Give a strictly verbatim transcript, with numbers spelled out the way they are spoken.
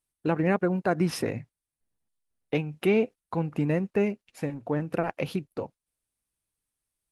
La primera pregunta dice, ¿en qué continente se encuentra Egipto?